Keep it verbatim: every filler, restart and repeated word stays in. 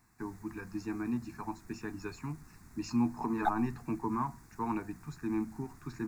et au bout de la deuxième année, différentes spécialisations. Mais sinon, première année, tronc commun, tu vois, on avait tous les mêmes cours, tous les